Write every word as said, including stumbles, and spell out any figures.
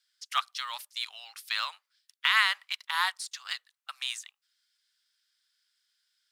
structure of the old film, and it adds to it. Amazing.